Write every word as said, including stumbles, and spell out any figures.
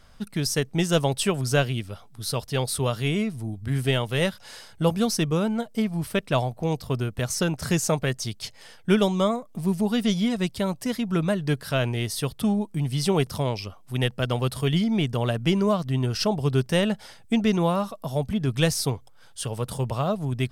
que cette mésaventure vous arrive. Vous sortez en soirée, vous buvez un verre, l'ambiance est bonne et vous faites la rencontre de personnes très sympathiques. Le lendemain, vous vous réveillez avec un terrible mal de crâne et surtout une vision étrange. Vous n'êtes pas dans votre lit mais dans la baignoire d'une chambre d'hôtel, une baignoire remplie de glaçons. Sur votre bras, vous découvrez